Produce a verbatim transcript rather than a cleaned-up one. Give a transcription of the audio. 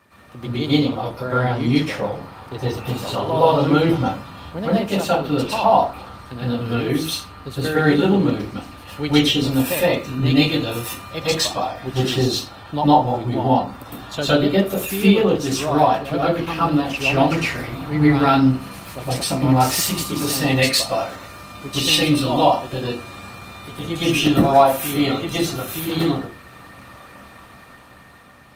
the beginning, like around neutral, there's, there's a lot of movement. When it gets up to the top and it moves, there's very little movement, which is in effect negative expo, which is not what we want. So to get the feel of this right, to overcome that geometry, we run like something like sixty percent expo, which seems a lot, but it, it gives you the right feel, it gives it a feel.